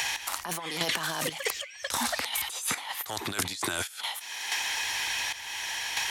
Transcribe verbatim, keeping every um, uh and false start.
Avant l'irréparable. trente-neuf dix-neuf. trente-neuf dix-neuf.